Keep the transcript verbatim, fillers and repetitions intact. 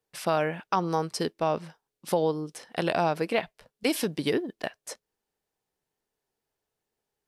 för annan typ av våld eller övergrepp. Det är förbjudet.